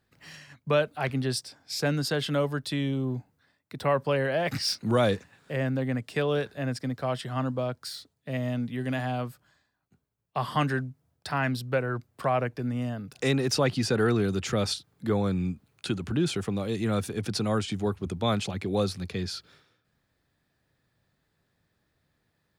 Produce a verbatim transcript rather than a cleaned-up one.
But I can just send the session over to Guitar Player X. Right. And they're going to kill it, and it's going to cost you a hundred bucks, and you're going to have a hundred times better product in the end. And it's like you said earlier, the trust going to the producer from the, you know, if, if it's an artist you've worked with a bunch, like it was in the case